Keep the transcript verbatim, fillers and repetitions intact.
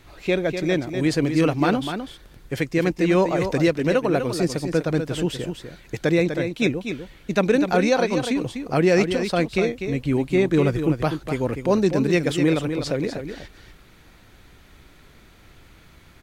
jerga chilena hubiese metido las manos, efectivamente yo estaría primero con la conciencia completamente sucia, estaría intranquilo y también habría reconocido, habría dicho, ¿saben qué? Me equivoqué, pido las disculpas que corresponde y tendría que asumir la responsabilidad.